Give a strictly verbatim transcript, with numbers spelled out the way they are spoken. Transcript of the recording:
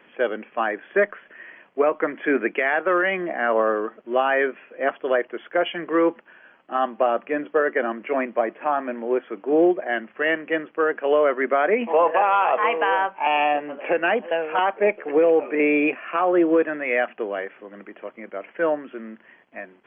seven five six. Welcome to The Gathering, our live afterlife discussion group. I'm Bob Ginsberg, and I'm joined by Tom and Melissa Gould and Fran Ginsberg. Hello, everybody. Hello, Bob. Hi, Bob. And tonight's Hello. topic will be Hollywood and the afterlife. We're going to be talking about films and, and